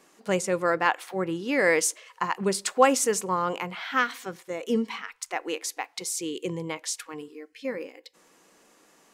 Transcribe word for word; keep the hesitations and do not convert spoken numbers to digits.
place over about forty years, uh, was twice as long and half of the impact that we expect to see in the next twenty-year period.